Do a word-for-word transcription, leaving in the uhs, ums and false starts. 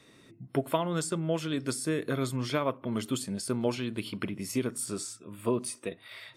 буквално не са можели да се размножават помежду си, не са можели да хибридизират с вълците.